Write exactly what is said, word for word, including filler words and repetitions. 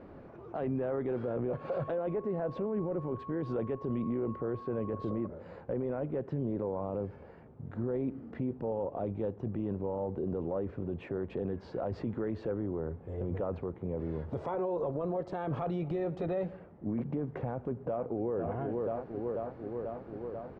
I never get a bad meal. And I get to have so many wonderful experiences. I get to meet you in person. I get to meet, I mean, I get to meet a lot of great people. I get to be involved in the life of the church, and it's I see grace everywhere. Amen. I mean, God's working everywhere. The final, uh, one more time, how do you give today? We give Catholic dot org.